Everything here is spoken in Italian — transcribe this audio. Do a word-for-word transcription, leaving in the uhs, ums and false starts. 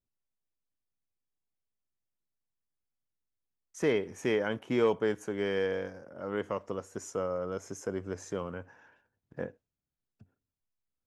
Sì, sì, anch'io penso che avrei fatto la stessa, la stessa riflessione. Eh,